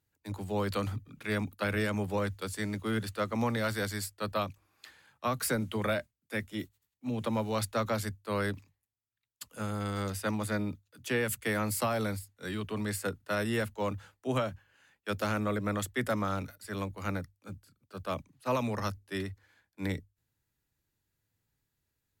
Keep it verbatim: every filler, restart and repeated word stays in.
niin kuin voiton riemu, tai riemuvoitto. Siinä niin kuin yhdistyy aika moni asia. Siis tota, Accenture teki muutama vuosi takaisin toi öö, semmoisen J F K on Silence-jutun, missä tämä J F K on puhe, jota hän oli menossa pitämään silloin, kun hänet tota, salamurhattiin, niin